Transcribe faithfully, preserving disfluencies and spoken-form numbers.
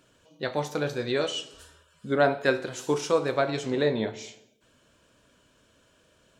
y apóstoles de Dios durante el transcurso de varios milenios.